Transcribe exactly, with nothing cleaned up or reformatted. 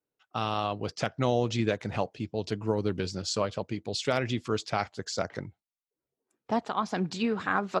uh, with technology that can help people to grow their business. So I tell people strategy first, tactics second. That's awesome. Do you have a